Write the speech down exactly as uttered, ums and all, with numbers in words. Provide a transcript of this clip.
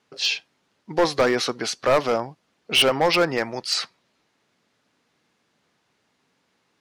bo zdaje sobie sprawę, że może nie móc.